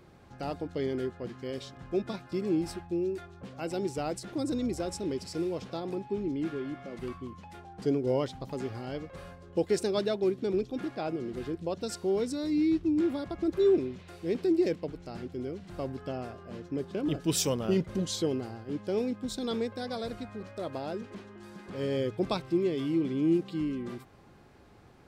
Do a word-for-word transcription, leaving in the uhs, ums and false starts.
está acompanhando aí o podcast, compartilhem isso com as amizades, com as inimizades também. Se você não gostar, mande para o inimigo aí, para alguém que você não gosta, para fazer raiva. Porque esse negócio de algoritmo é muito complicado, meu amigo. A gente bota as coisas e não vai para canto nenhum. A gente tem dinheiro para botar, entendeu? Para botar, é, como é que chama? Impulsionar. Impulsionar. Então, impulsionamento é a galera que curte o trabalho. É, compartilhem aí o link,